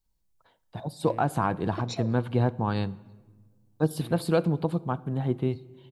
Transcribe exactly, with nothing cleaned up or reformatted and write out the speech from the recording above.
تحسه مم. اسعد الى حد ما في جهات معينه، بس في نفس الوقت متفق معاك من ناحيه ايه،